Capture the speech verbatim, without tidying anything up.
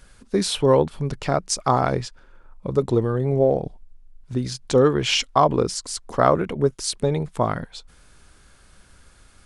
They swirled from the cat's eyes of the glimmering wall, these dervish obelisks crowded with spinning fires.